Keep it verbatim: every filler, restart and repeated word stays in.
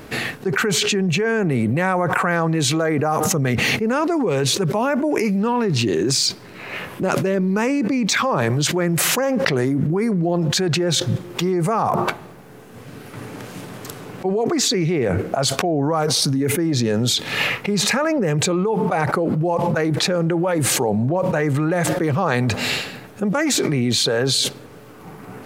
the Christian journey. Now a crown is laid up for me. In other words, the Bible acknowledges that there may be times when, frankly, we want to just give up. But what we see here, as Paul writes to the Ephesians, he's telling them to look back at what they've turned away from, what they've left behind. And basically, he says,